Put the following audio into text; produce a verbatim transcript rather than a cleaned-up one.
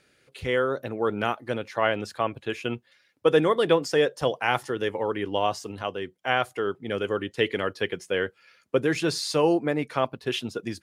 care and we're not going to try in this competition. But they normally don't say it till after they've already lost and how they after, you know, they've already taken our tickets there. But there's just so many competitions that these